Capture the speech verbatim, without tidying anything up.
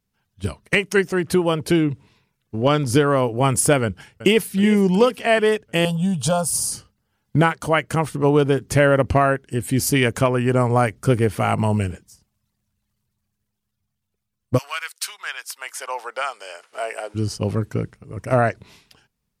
Joke. eight three three, two one two, one zero one seven. If you look at it and you just not quite comfortable with it, tear it apart. If you see a color you don't like, cook it five more minutes. But what if two minutes makes it overdone then? I, I just overcooked. Okay. All right.